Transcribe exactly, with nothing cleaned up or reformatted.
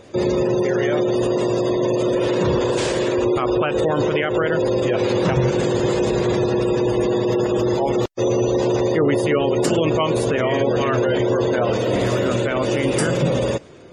area. Uh, platform for the operator? Yeah. yeah. Here we see all the coolant pumps. They all are ready for a pallet change.